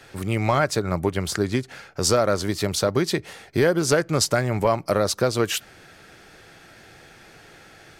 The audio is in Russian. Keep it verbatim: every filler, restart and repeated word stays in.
Внимательно будем следить за развитием событий и обязательно станем вам рассказывать, что...